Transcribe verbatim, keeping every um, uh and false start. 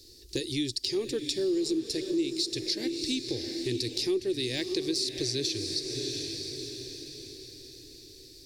that used counterterrorism techniques to track people and to counter the activists' positions.